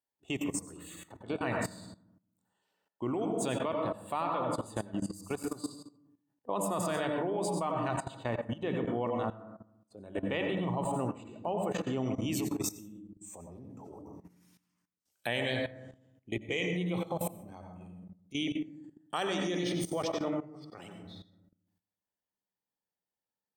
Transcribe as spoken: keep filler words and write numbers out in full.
Petrusbrief, Kapitel eins. Gelobt sei Gott, der Vater unseres Herrn Jesus Christus, der uns nach seiner großen Barmherzigkeit wiedergeboren hat, zu einer lebendigen Hoffnung durch die Auferstehung Jesu Christi von den Toten. Eine lebendige Hoffnung haben wir, die alle irdischen Vorstellungen sprengt.